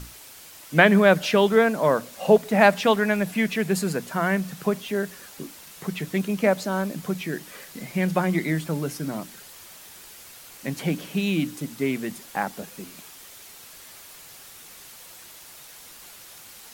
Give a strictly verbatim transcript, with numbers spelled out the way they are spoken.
Men who have children or hope to have children in the future, this is a time to put your put your thinking caps on and put your hands behind your ears to listen up. And take heed to David's apathy.